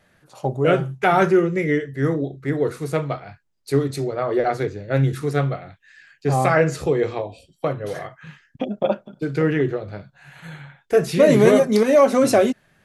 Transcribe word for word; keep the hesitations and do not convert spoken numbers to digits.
好贵啊。然后大家就是那个，比如我，比如我出三百，就就我拿我压岁钱，然后你出三百，就仨啊，人凑一号换着玩儿，就都是这个状态。但其实那你们要你说，你们要是有想嗯。一